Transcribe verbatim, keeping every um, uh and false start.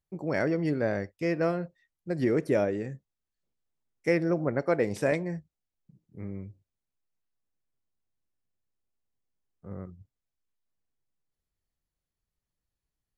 cũng ảo giống như là cái đó nó giữa trời á, cái lúc mà nó có đèn sáng á. Ừ. Ờ.